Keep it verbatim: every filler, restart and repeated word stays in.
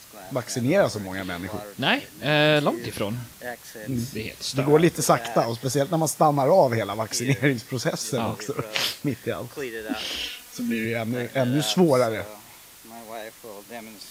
vaccinera så många människor. Nej, eh, långt ifrån. Mm. Det är helt stört. Det går lite sakta, och speciellt när man stannar av hela vaccineringsprocessen ja. också, mitt i allt. Så blir det ännu, ännu svårare.